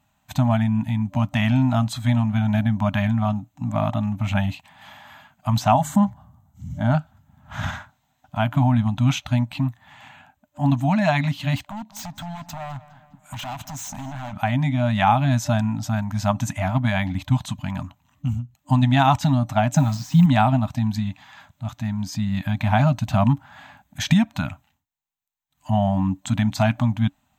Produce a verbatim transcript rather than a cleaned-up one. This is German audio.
öfter mal in, in Bordellen anzufinden, und wenn er nicht in Bordellen war, war dann wahrscheinlich am Saufen, ja, Alkohol über den Durst trinken. Und obwohl er eigentlich recht gut situiert war, schafft es innerhalb einiger Jahre sein, sein gesamtes Erbe eigentlich durchzubringen. Mhm. Und im Jahr achtzehnhundertdreizehn, also sieben Jahre nachdem sie, nachdem sie äh, geheiratet haben, stirbt er. Und zu dem Zeitpunkt wird